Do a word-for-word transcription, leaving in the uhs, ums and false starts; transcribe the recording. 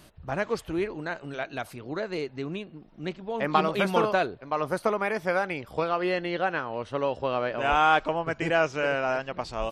van a construir una, la, la figura de, de un, un equipo en inmortal. ¿En baloncesto lo merece, Dani? ¿Juega bien y gana o solo juega bien? Ya, ¿cómo me tiras eh, el año pasado?